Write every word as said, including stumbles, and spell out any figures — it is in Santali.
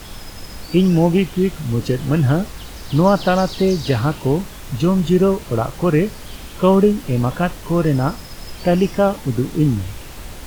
ᱤᱧ ᱢᱳᱵᱤᱠᱣᱤᱠ ᱢᱩᱪᱟᱹᱫ ᱢᱟᱹᱱᱦᱟᱹ ᱱᱚᱣᱟ ᱛᱟᱞᱟᱛᱮ ᱡᱟᱦᱟᱸ ᱠᱚ ᱡᱚᱢᱡᱤᱨᱟᱹᱣ ᱚᱲᱟᱜ ᱠᱚᱨᱮ ᱠᱟᱹᱣᱰᱤᱧ ᱮᱢᱟᱠᱟᱫ ᱠᱚ ᱨᱮᱱᱟᱜ ᱛᱟᱹᱞᱤᱠᱟ ᱩᱫᱩᱜ ᱟᱹᱧ ᱢᱮ ᱾